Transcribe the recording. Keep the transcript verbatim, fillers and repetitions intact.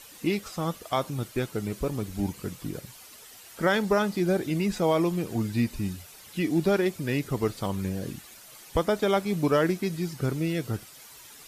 एक साथ आत्महत्या करने पर मजबूर कर दिया। क्राइम ब्रांच इधर इन्हीं सवालों में उलझी थी कि उधर एक नई खबर सामने आई। पता चला कि बुराड़ी के जिस घर में यह घट